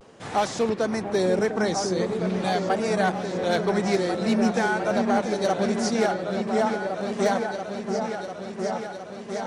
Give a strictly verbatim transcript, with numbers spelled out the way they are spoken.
Assolutamente represse in maniera eh, come dire, limitata da parte della polizia che ha, che ha